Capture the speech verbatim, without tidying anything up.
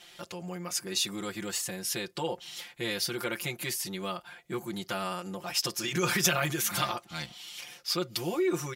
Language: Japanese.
だと思いますが、石黒博先生と、えー、それから研究室にはよく似たのが一ついるわけじゃないですか。はいはい、それどういうふう